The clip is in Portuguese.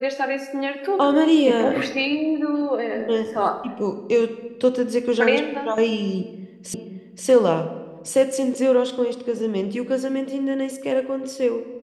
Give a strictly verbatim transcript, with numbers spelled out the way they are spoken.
gastar esse dinheiro tudo. Oh, Maria, Tipo, um vestido, eh, mas, sei lá, tipo, eu estou-te a dizer que eu já gastei prenda. para aí, sei lá, setecentos euros com este casamento e o casamento ainda nem sequer aconteceu.